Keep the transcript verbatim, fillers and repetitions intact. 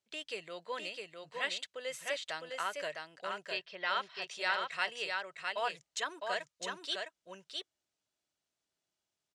party के लोगों ने भ्रष्ट पुलिस से तंग आकर उनके खिलाफ हथियार उठा लिए और जमकर उनकी